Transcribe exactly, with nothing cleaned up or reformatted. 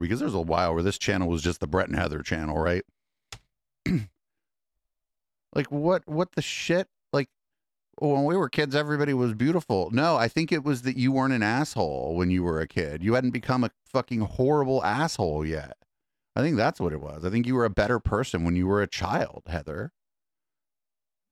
because there's a while where this channel was just the Brett and Heather channel, right? Like, what, what the shit? Like, when we were kids, everybody was beautiful. No, I think it was that you weren't an asshole when you were a kid. You hadn't become a fucking horrible asshole yet. I think that's what it was. I think you were a better person when you were a child, Heather.